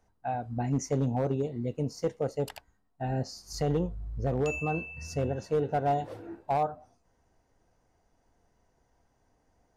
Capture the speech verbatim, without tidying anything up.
buying selling हो रही है, लेकिन सिर्फ और सिर्फ सेलिंग ज़रूरतमंद सेलर सेल कर रहा है और